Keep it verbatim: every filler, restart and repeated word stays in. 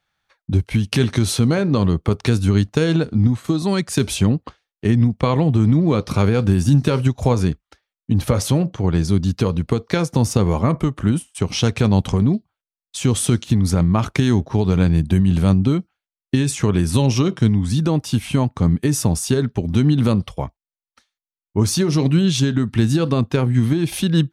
Depuis quelques semaines, dans le podcast du Retail, nous faisons exception et nous parlons de nous à travers des interviews croisées. Une façon pour les auditeurs du podcast d'en savoir un peu plus sur chacun d'entre nous, sur ce qui nous a marqué au cours de l'année deux mille vingt-deux et sur les enjeux que nous identifions comme essentiels pour deux mille vingt-trois. Aussi aujourd'hui, j'ai le plaisir d'interviewer Philippe